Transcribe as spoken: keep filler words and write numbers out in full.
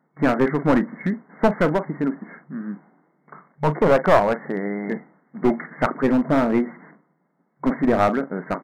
qu'il y a un réchauffement des tissus sans savoir si c'est nocif. Mmh. Ok, d'accord, ouais, c'est... Donc ça représente pas un risque considérable, euh, ça